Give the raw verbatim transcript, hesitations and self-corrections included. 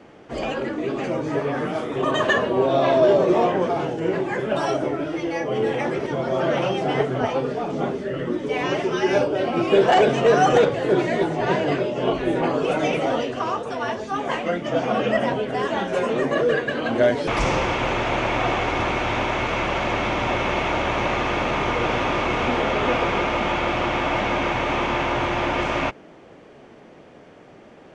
Guys.